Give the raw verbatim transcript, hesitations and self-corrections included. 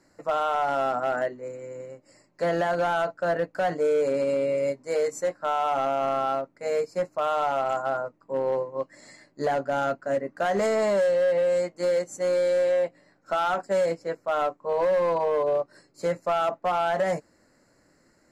वाले के लगा कर कले जैसे खाके शिफा को लगा कर कले जैसे खाके शिफा को शिफा पा रहे